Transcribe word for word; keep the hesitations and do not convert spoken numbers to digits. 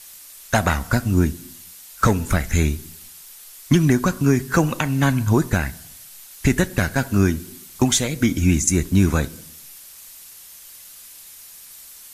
Ta bảo các ngươi không phải thế. Nhưng nếu các ngươi không ăn năn hối cải, thì tất cả các ngươi cũng sẽ bị hủy diệt như vậy.